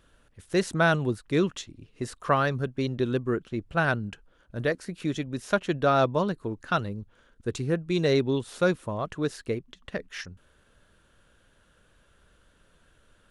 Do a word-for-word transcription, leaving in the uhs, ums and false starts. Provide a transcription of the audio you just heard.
If this man was guilty, his crime had been deliberately planned and executed with such a diabolical cunning that he had been able so far to escape detection.